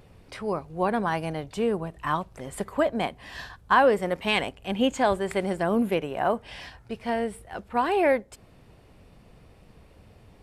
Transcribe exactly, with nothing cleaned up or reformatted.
tour. What am I going to do without this equipment? I was in a panic, and he tells us in his own video because prior to